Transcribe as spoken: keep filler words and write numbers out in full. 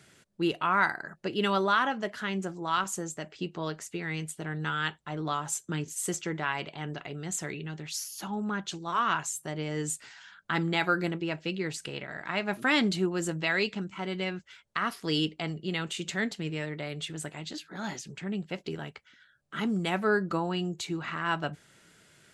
we are. But, you know, a lot of the kinds of losses that people experience that are not, I lost, my sister died and I miss her. You know, there's so much loss that is, I'm never going to be a figure skater. I have a friend who was a very competitive athlete. And, you know, she turned to me the other day and she was like, I just realized I'm turning fifty. Like, I'm never going to have a